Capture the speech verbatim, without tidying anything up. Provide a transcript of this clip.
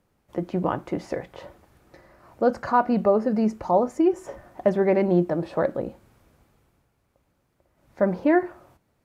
that you want to search. Let's copy both of these policies as we're going to need them shortly. From here,